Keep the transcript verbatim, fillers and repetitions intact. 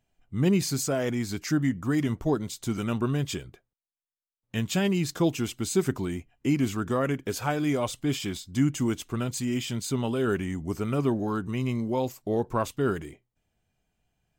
Many societies attribute great importance to the number mentioned. In Chinese culture specifically, eight is regarded as highly auspicious due to its pronunciation similarity with another word meaning wealth or prosperity.